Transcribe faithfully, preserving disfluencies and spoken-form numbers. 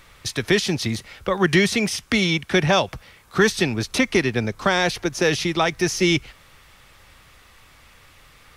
deficiencies, but reducing speed could help. Kristen was ticketed in the crash, but says she'd like to see